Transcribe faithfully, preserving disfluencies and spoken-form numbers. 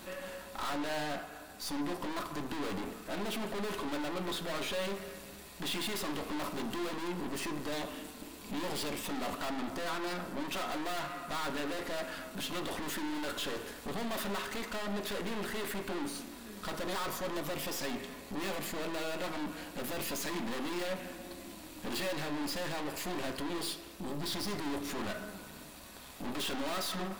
على صندوق النقد الدولي. أنا نجم نقول لكم أن من الأسبوع الجاي باش يجي صندوق النقد الدولي وباش يبدأ يغزر في الأرقام نتاعنا، وإن شاء الله بعد ذلك باش ندخلوا في المناقشات. وهما في الحقيقة متفائلين الخير في تونس، خاطر يعرفوا أن ظرف سعيد، ويعرفوا أن رغم ظرف سعيد هذه رجالها ونساها وقفوا لها تونس وباش يزيدوا يوقفوا لها، وباش نواصلوا